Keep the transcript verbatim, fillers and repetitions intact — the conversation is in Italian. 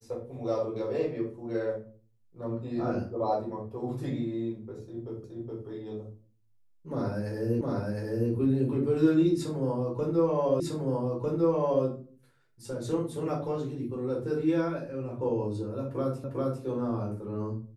si è accumulato che avevi oppure non ti li hai Eh, trovati molto utili in questo, in quel, in quel periodo? ma, eh, ma eh, quel- in quel periodo lì, diciamo, quando, diciamo, quando sai, sono, sono una cosa che dico, la teoria è una cosa, la pratica, la pratica è un'altra, no?